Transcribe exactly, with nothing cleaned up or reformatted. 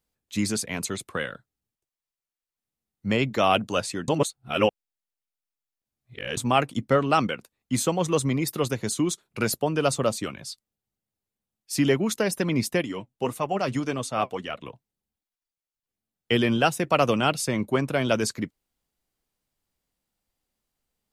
Jesus answers prayer. May God bless your domos. Aló. Es Mark y Pearl Lambert, y somos los ministros de Jesús. Responde las oraciones. Si le gusta este ministerio, por favor ayúdenos a apoyarlo. El enlace para donar se encuentra en la descripción.